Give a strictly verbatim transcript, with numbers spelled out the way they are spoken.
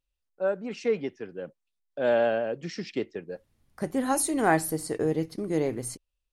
e, bir şey getirdi, e, düşüş getirdi. Kadir Has Üniversitesi öğretim görevlisi